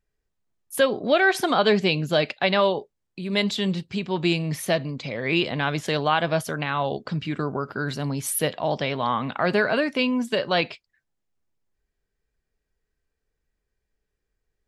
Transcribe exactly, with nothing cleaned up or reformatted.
So what are some other things? Like, I know you mentioned people being sedentary, and obviously a lot of us are now computer workers and we sit all day long. Are there other things that like